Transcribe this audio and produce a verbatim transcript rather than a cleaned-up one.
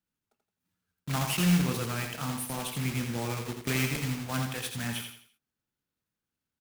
Knocklin was a right-arm fast-medium bowler who played in one Test match.